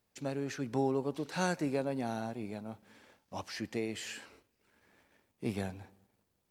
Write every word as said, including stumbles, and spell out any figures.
ismerős úgy bólogatott, hát igen, a nyár, igen, a napsütés. Igen.